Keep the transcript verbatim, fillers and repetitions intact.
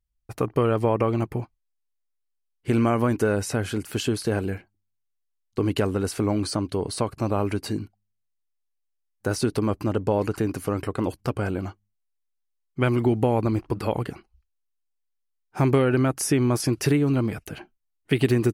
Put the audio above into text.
sätt att börja vardagarna på. Hilmar var inte särskilt förtjust i helger. De gick alldeles för långsamt och saknade all rutin. Dessutom öppnade badet inte förrän klockan åtta på helgerna. Vem vill gå och bada mitt på dagen? Han började med att simma sin trehundra meter, vilket inte